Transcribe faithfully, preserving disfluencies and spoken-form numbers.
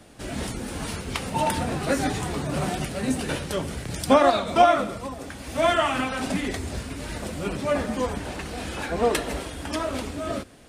В сторону, в сторону! В сторону, надо шли!